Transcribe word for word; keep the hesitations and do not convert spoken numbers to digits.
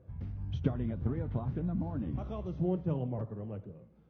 starting at three o'clock in the morning. I call this one telemarketer. I'm like, uh,